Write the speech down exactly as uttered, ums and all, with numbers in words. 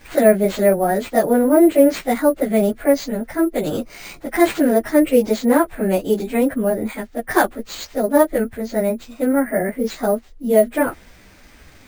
Their visitor was that when one drinks the health of any person or company, the custom of the country does not permit you to drink more than half the cup which is filled up and presented to him or her whose health you have drunk.